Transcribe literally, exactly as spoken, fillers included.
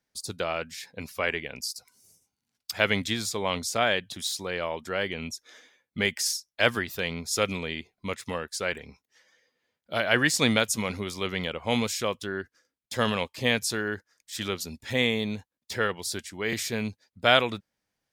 to dodge and fight against. Having Jesus alongside to slay all dragons makes everything suddenly much more exciting. I, I recently met someone who was living at a homeless shelter, terminal cancer. She lives in pain, terrible situation, battled